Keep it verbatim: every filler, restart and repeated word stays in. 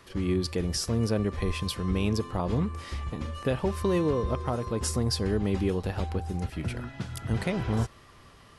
we use, getting slings under patients remains a problem, and that hopefully will, a product like SlingSerter may be able to help with in the future. Okay, well,